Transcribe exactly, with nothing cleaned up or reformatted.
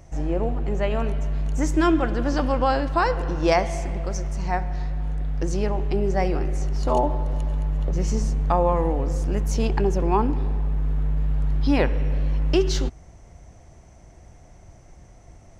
zero in the unit. This number divisible by five? Yes, because it have zero in the units. So this is our rules. Let's see another one. Here, each